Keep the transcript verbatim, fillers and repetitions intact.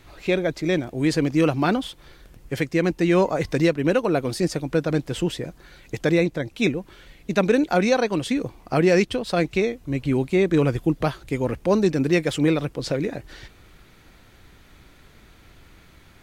jerga chilena hubiese metido las manos, efectivamente yo estaría primero con la conciencia completamente sucia, estaría intranquilo y también habría reconocido, habría dicho, ¿saben qué? Me equivoqué, pido las disculpas que corresponden y tendría que asumir las responsabilidades.